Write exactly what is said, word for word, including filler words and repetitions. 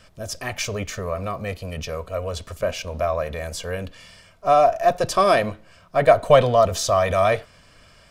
That's actually true. I'm not making a joke. I was a professional ballet dancer, and uh, at the time, I got quite a lot of side-eye.